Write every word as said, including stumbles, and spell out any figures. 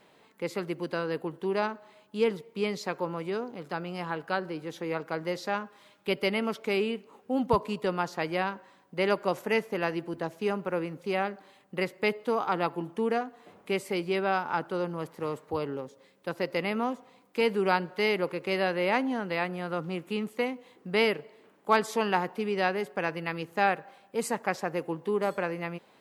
que es el diputado de Cultura, y él piensa como yo, él también es alcalde y yo soy alcaldesa, que tenemos que ir un poquito más allá de lo que ofrece la Diputación Provincial respecto a la cultura que se lleva a todos nuestros pueblos. Entonces, tenemos que durante lo que queda de año, de año dos mil quince, ver cuáles son las actividades para dinamizar esas casas de cultura, para dinamizar